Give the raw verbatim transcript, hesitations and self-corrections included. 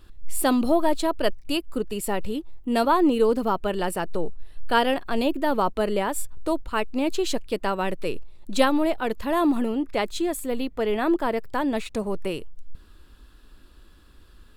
संभोगाच्या प्रत्येक कृतीसाठी नवा निरोध वापरला जातो, कारण अनेकदा वापरल्यास तो फाटण्याची शक्यता वाढते, ज्यामुळे अडथळा म्हणून त्याची असलेली परिणामकारकता नष्ट होते.